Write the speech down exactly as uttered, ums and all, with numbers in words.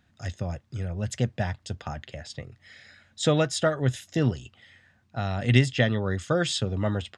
I thought, you know, let's get back to podcasting. So let's start with Philly. Uh, it is January first, so the Mummers